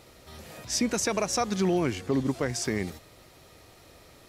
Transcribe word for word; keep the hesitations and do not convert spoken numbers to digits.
Sinta-se abraçado de longe pelo Grupo R C N.